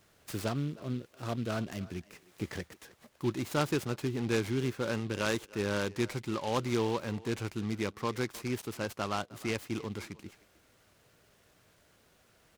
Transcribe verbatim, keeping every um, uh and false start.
zusammen und haben da einen Einblick gekriegt. Gut, ich saß jetzt natürlich in der Jury für einen Bereich, der Digital Audio and Digital Media Projects hieß, das heißt, da war sehr viel unterschiedlich.